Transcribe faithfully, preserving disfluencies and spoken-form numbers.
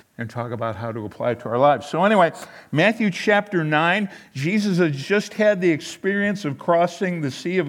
and talk about how to apply it to our lives. So anyway, Matthew chapter nine, Jesus has just had the experience of crossing the Sea of